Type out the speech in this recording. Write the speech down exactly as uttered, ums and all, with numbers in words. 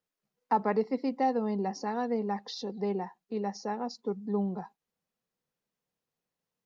Aparece citado en la "saga de Laxdœla" y las sagas Sturlunga.